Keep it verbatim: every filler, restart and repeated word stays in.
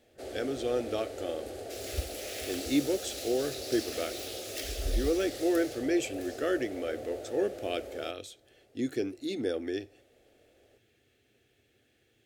Amazon dot com in ebooks or paperback. If you would like more information regarding my books or podcasts, you can email me